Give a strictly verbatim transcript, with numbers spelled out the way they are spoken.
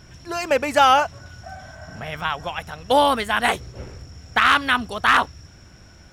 Lưỡi mày bây giờ? Mày vào gọi thằng bố mày ra đây. Tám năm của tao